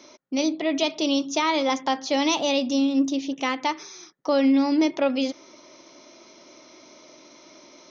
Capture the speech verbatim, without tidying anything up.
Nel progetto iniziale la stazione era identificata col nome provvisorio